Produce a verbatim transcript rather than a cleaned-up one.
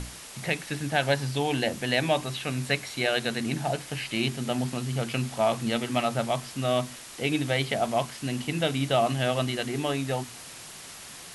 die Texte sind teilweise so belämmert, dass schon ein Sechsjähriger den Inhalt versteht und da muss man sich halt schon fragen, ja, will man als Erwachsener irgendwelche erwachsenen Kinderlieder anhören, die dann immer wieder